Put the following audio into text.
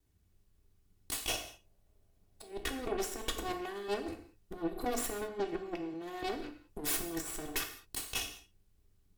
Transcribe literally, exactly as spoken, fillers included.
Ebitundu bisatu bannaayo bw'obikozesa n'omulundi lunaana ofuna ssatu.